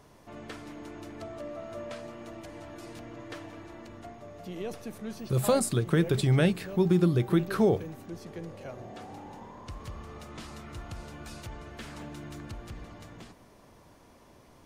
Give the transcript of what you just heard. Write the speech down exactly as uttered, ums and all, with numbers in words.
The first liquid that you make will be the liquid core.